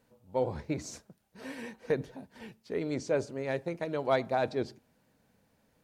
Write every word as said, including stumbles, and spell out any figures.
boys. And Jamie says to me, I think I know why God just